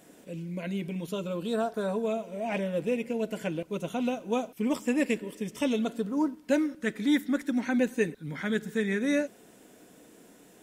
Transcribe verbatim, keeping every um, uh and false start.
المعنيين بالمصادرة وغيرها، فهو أعلن ذلك وتخلى وتخلى وفي الوقت هذاك وقت تخلى المكتب الأول تم تكليف مكتب محاماة الثاني. المحاماة الثاني هذه